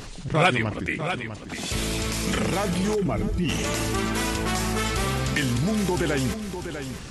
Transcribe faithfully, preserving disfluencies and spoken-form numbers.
Radio Martí. Radio Martí. Radio Martí. El mundo de la